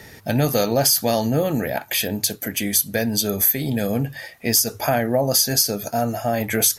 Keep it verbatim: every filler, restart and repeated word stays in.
Another less well-known reaction to produce benzophenone is the pyrolysis of anhydrous